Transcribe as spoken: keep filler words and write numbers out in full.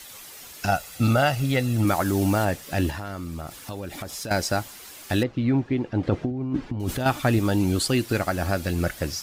ما هي المعلومات الهامة أو الحساسة التي يمكن أن تكون متاحة لمن يسيطر على هذا المركز؟